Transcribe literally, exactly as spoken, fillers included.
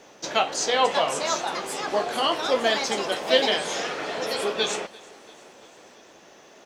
Cup sailboats. We're complementing the finish with this